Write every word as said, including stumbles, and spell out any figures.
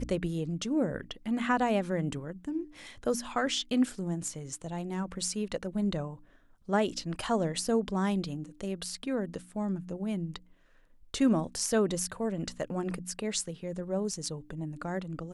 could they be endured? And had I ever endured them? Those harsh influences that I now perceived at the window, light and colour so blinding that they obscured the form of the wind, tumult so discordant that one could scarcely hear the roses open in the garden below.